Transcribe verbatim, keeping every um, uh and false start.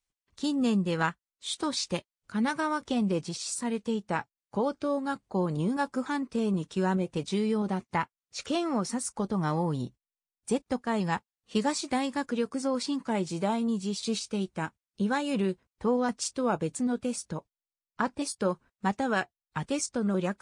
近年では主として神奈川県で実施されていた高等学校入学判定に極めて重要だった試験を指すことが多い。Z 会が東大学緑造新会時代に実施していた、いわゆる東アチとは別のテスト。アテスト、またはアテストの略